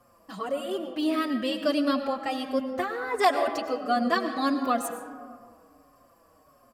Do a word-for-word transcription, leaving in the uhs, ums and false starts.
हरेक बिहान बेकरीमा पकाइएको ताजा रोटीको गन्ध मन पर्छ।